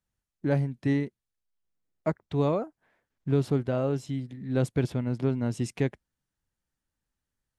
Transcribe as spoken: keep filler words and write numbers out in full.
la gente actuaba, los soldados y las personas, los nazis que